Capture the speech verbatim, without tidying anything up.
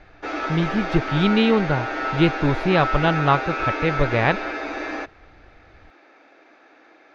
मिगी यकीन नेईं होंदा जे तुसें अपना नक्क खट्टे बगैर